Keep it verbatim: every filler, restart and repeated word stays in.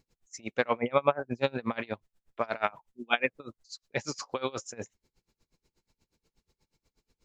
Sí, pero me llama más la atención el de Mario para jugar esos, esos juegos. es-